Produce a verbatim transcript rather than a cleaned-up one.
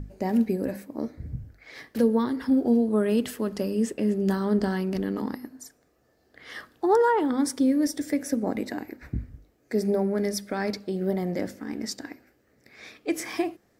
them beautiful. The one who overate for days is now dying in annoyance. All I ask you is to fix a body type, because no one is bright even in their finest type. It's heck